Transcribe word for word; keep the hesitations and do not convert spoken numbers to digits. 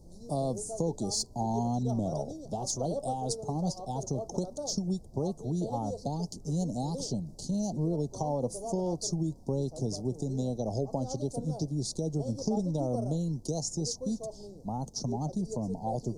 of Focus on Metal. That's right, as promised, after a quick two-week break, we are back in action. Can't really call it a full two-week break because within there, got a whole bunch of different interviews scheduled, including our main guest this week, Mark Tremonti from Alter